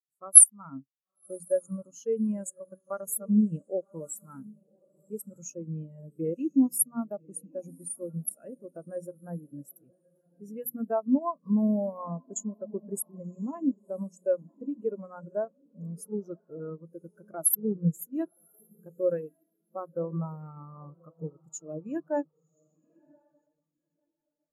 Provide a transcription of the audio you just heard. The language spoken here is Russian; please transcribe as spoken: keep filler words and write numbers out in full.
во сна. То есть даже нарушение, скажем так, парасомнии около сна. Есть нарушение биоритмов сна, допустим, даже бессонница, а это вот одна из разновидностей. Известно давно, но почему такое пристальное внимание? Потому что триггером иногда служит вот этот как раз лунный свет, который падал на какого-то человека.